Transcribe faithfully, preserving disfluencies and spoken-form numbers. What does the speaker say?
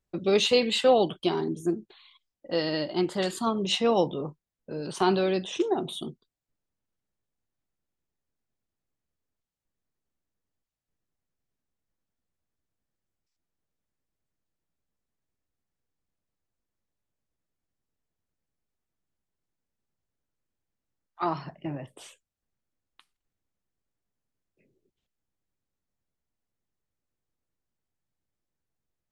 Böyle şey bir şey olduk yani bizim. Ee, enteresan bir şey oldu. Ee, sen de öyle düşünmüyor musun? Ah evet.